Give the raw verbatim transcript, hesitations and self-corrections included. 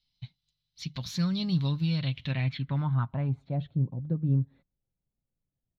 Si posilnený vo viere, ktorá ti pomohla prejsť ťažkým obdobím.